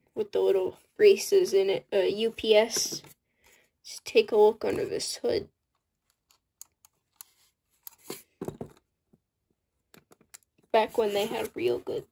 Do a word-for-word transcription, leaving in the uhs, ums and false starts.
with the little braces in it, uh, U P S. Let's take a look under this hood. Back when they had real good